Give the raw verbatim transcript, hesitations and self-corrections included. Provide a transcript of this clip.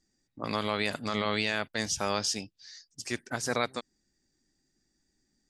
No, no lo había, no lo había pensado así. Es que hace rato